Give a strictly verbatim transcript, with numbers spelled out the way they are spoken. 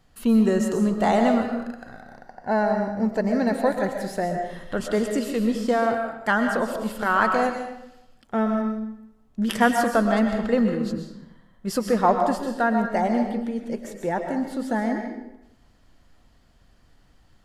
findest, um in deinem äh, Unternehmen erfolgreich zu sein, dann stellt sich für mich ja ganz oft die Frage, ähm, wie kannst du dann mein Problem lösen? Wieso behauptest du dann in deinem Gebiet Expertin zu sein?